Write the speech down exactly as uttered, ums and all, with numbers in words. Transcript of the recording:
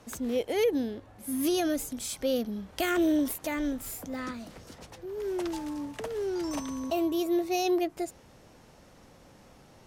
Müssen wir üben? Wir müssen schweben. Ganz, ganz leicht. In diesem Film gibt es